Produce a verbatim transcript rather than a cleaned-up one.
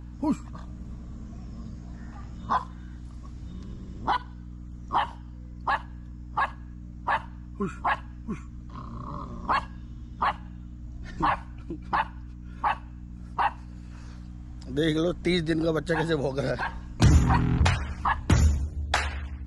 Hush. Hush. Hush. देख लो तीस दिन का बच्चा कैसे भौंक रहा है।